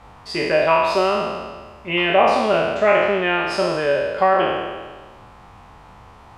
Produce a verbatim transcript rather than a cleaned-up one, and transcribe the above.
See if that helps some. And also I'm going to try to clean out some of the carbon